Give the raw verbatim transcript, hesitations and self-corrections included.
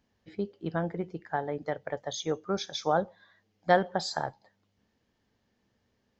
i van criticar la interpretació processual del passat.